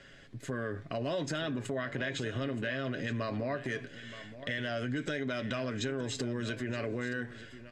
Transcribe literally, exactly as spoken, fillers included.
for a long time before I could actually hunt them down in my market. And uh, the good thing about Dollar General stores, if you're not aware,